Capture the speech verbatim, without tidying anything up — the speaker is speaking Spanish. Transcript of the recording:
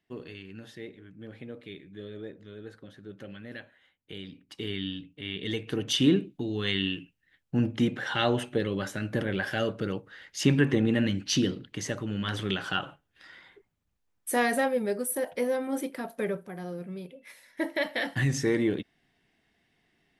eh, no sé, me imagino que lo, debe- lo debes conocer de otra manera, el, el eh, electro chill o el un deep house, pero bastante relajado, pero siempre terminan en chill, que sea como más relajado. Sabes, a mí me gusta esa música, pero para dormir. En serio.